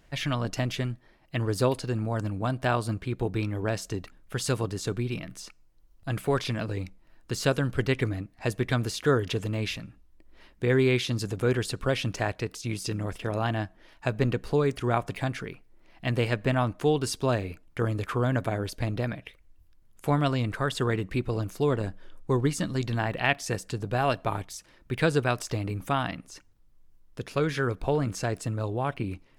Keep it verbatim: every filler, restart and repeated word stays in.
national attention and resulted in more than one thousand people being arrested for civil disobedience. Unfortunately, the Southern predicament has become the scourge of the nation. Variations of the voter suppression tactics used in North Carolina have been deployed throughout the country, and they have been on full display during the coronavirus pandemic. Formerly incarcerated people in Florida were recently denied access to the ballot box because of outstanding fines. The closure of polling sites in Milwaukee